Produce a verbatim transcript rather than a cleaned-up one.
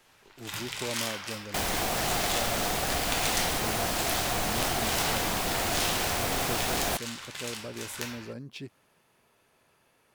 uviko ama janga la katika baadhi ya sehemu za nchi.